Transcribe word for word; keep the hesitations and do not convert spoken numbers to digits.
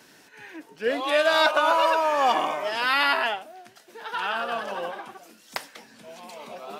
Drink it up! Oh. Yeah! Animal!